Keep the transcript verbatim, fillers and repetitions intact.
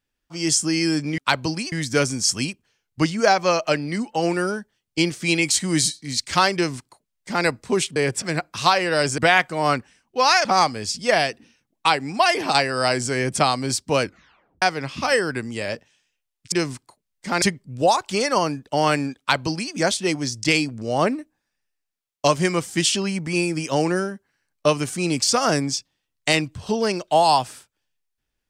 Obviously, the new, I believe news doesn't sleep, but you have a, a new owner in Phoenix who is, is kind of kind of pushed been hired as back on, well, I Thomas yet. I might hire Isaiah Thomas, but haven't hired him yet. To kind of to walk in on, on, I believe yesterday was day one of him officially being the owner of the Phoenix Suns and pulling off